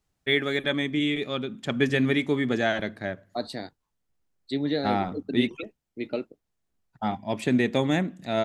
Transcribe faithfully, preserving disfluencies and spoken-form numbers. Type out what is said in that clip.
Parade वगैरह में भी, और छब्बीस जनवरी को भी बजाय रखा है। अच्छा जी, मुझे हाँ विकल्प तो ये- दीजिए, विकल्प। हाँ ऑप्शन देता हूँ मैं।